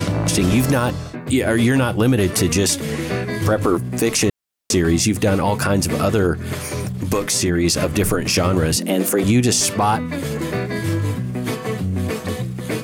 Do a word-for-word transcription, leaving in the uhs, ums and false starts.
You've not, you're not limited to just prepper fiction series. You've done all kinds of other book series of different genres, and for you to spot